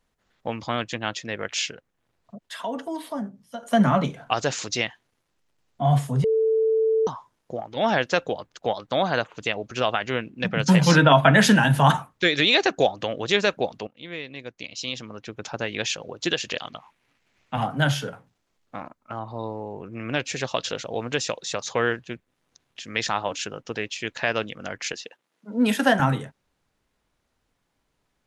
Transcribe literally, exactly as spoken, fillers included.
我们朋友经常去那边吃。潮州算在在哪里啊？啊，在福建。哦，福建。广东还是在广广东还是在福建，我不知道，反正就是那边的菜系。不知道，反正是南方。对对，应该在广东，我记得在广东，因为那个点心什么的，就跟他在一个省，我记得是这样的。啊，那是。嗯，然后你们那确实好吃的少，我们这小小村儿就就没啥好吃的，都得去开到你们那儿吃去。你是在哪里？